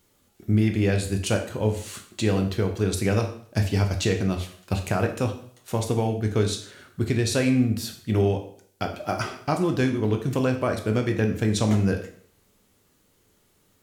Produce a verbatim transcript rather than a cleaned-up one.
maybe is the trick of gelling twelve players together, if you have a check on their, their character, first of all, because we could have signed, you know, I, I, I've no doubt we were looking for left backs, but maybe didn't find someone that